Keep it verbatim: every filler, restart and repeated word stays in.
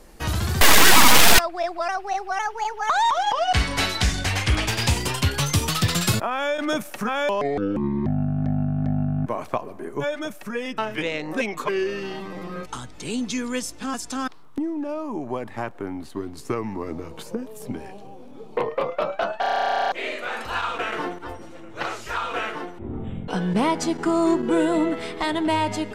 I'm afraid. Bartholomew. I'm afraid Van Lincoln. A dangerous pastime. You know what happens when someone upsets me. Even louder, the shouter. A magical broom and a magical